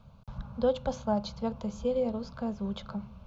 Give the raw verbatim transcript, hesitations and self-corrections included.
дочь посла четвертая серия русская озвучка